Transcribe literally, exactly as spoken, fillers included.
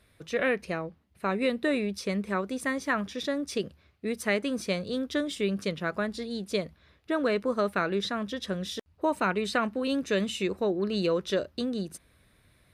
之二条，法院对于前条第三项之申请，于裁定前应征询检察官之意见，认为不合法律上之程式，或法律上不应准许或无理由者，应以